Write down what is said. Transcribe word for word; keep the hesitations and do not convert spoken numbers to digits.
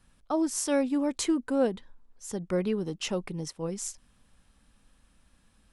"Oh, sir, you are too good," said Bertie with a choke in his voice.